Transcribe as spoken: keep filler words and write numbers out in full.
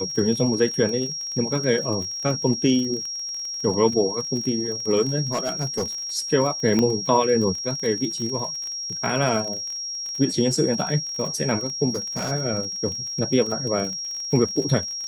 kiểu như trong một dây chuyền ấy, nhưng mà các cái ở các công ty kiểu global, các công ty lớn đấy, họ đã kiểu scale up cái mô hình to lên rồi, các cái vị trí của họ khá là vị trí nhân sự hiện tại ấy, họ sẽ làm các công việc khá là kiểu lặp đi lặp lại và công việc cụ thể,